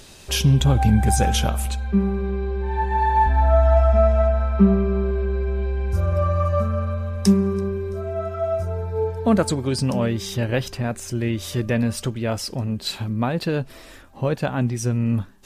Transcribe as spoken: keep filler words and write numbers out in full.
Tolkien-Gesellschaft. Und dazu begrüßen euch recht herzlich Dennis, Tobias und Malte heute an diesem